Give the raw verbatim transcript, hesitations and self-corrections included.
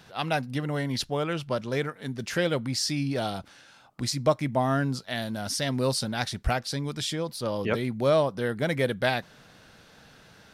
I'm not giving away any spoilers, but later in the trailer, we see uh, we see Bucky Barnes and uh, Sam Wilson actually practicing with the shield. So yep. they will, they're going to get it back.